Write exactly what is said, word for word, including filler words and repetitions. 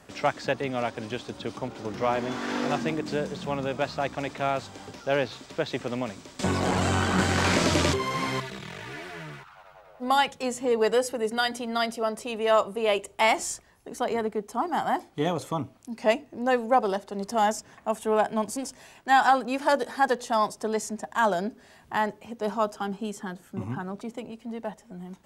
Track setting, or I can adjust it to comfortable driving, and I think it's, a, it's one of the best iconic cars there is, especially for the money. Mike is here with us with his nineteen ninety-one T V R V eight S. Looks like you had a good time out there. Yeah, it was fun. OK, no rubber left on your tyres after all that nonsense. Now, Alan, you've had, had a chance to listen to Alan and the hard time he's had from mm-hmm. the panel. Do you think you can do better than him?